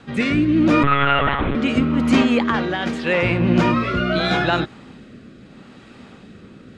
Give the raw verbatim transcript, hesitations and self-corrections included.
Din ut i alla trän ibland